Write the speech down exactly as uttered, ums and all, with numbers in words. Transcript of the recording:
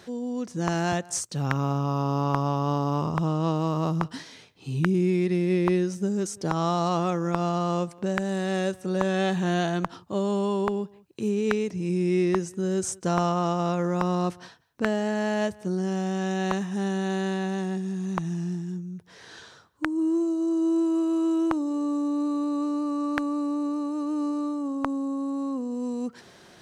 Hold that star, it is the Star of Bethlehem. Oh, it is the Star of Bethlehem. Ooh.